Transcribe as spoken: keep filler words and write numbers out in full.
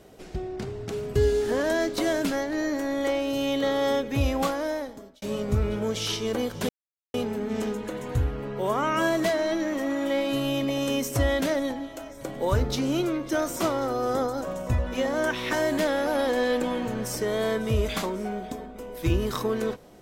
هاجم الليل بوجه مشرق وعلى الليل سنى الوجه انتصر يا حنان سامح في خلق